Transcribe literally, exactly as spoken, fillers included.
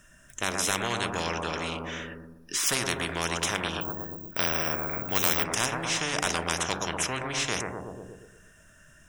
در زمان بارداری سیر بیماری کمی ملایم‌تر میشه، علامت‌ها کنترل میشه.